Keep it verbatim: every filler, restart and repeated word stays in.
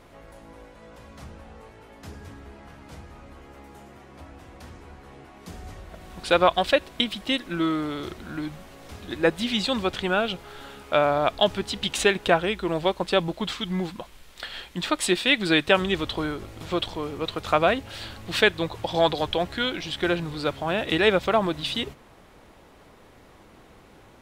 Donc ça va en fait éviter le, le, la division de votre image euh, en petits pixels carrés que l'on voit quand il y a beaucoup de flou de mouvement. Une fois que c'est fait, que vous avez terminé votre, votre, votre travail, vous faites donc rendre en tant que, jusque là je ne vous apprends rien, et là il va falloir modifier